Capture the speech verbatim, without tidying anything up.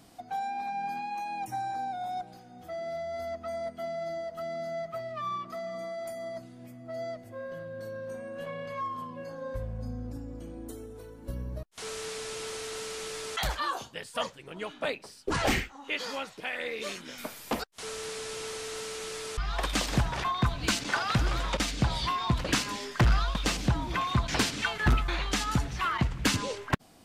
There's something on your face. It was pain.